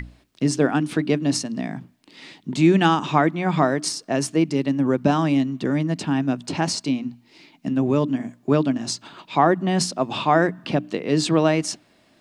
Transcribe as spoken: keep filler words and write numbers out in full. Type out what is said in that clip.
Is there unforgiveness in there? Do not harden your hearts as they did in the rebellion during the time of testing in the wilderness. Hardness of heart kept the Israelites